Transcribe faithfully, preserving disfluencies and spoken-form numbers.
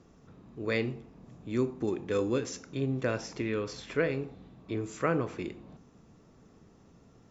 when you put the words industrial strength in front of it.